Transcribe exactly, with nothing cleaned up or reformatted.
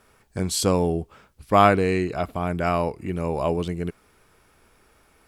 And so Friday, I find out, you know, I wasn't going to